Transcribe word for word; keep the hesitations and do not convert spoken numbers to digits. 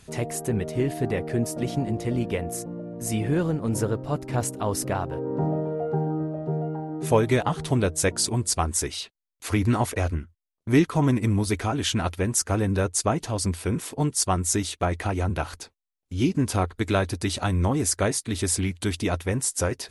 Texte mit Hilfe der künstlichen Intelligenz. Sie hören unsere Podcast-Ausgabe. Folge achthundertsechsundzwanzig. Frieden auf Erden. Willkommen im musikalischen Adventskalender zweitausendfünfundzwanzig bei Kajandacht. Jeden Tag begleitet dich ein neues geistliches Lied durch die Adventszeit,